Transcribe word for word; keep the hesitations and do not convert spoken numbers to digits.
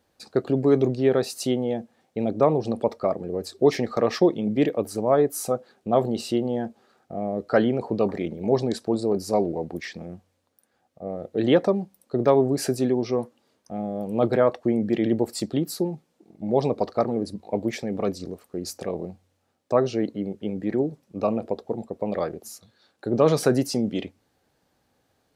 как любые другие растения. Иногда нужно подкармливать. Очень хорошо имбирь отзывается на внесение э, калийных удобрений. Можно использовать золу обычную. Э, летом, когда вы высадили уже э, на грядку имбирь, либо в теплицу, можно подкармливать обычной бродиловкой из травы. Также им, имбирю данная подкормка понравится. Когда же садить имбирь?